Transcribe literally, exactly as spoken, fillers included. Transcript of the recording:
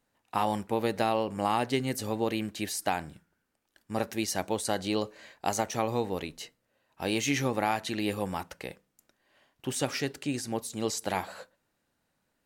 A on povedal: Mládenec, hovorím ti, vstaň. Mŕtvy sa posadil a začal hovoriť. A Ježiš ho vrátil jeho matke. Tu sa všetkých zmocnil strach.